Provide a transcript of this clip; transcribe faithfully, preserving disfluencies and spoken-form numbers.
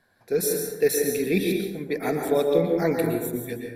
dessen Gericht um Beantwortung angerufen wird.